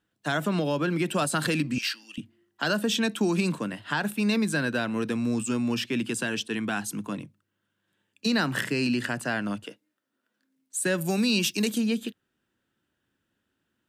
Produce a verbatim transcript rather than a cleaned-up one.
طرف مقابل میگه تو اصلا خیلی بیشعوری. هدفش اینه توهین کنه، حرفی نمیزنه در مورد موضوع مشکلی که سرش داریم بحث میکنیم. اینم خیلی خطرناکه. سومیش اینه که یکی